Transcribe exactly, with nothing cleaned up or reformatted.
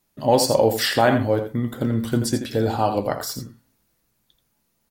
Außer auf Schleimhäuten können prinzipiell Haare wachsen.